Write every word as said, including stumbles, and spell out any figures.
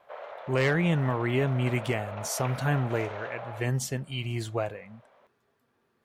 Larry and Maria meet again sometime later at Vince and Edie's wedding.